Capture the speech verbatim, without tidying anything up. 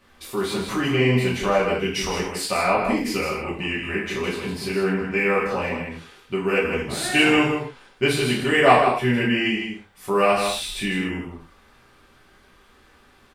For some pregame to try the Detroit-style pizza would be a great choice, considering they are playing the Red Wings. Stu, this is a great opportunity for us to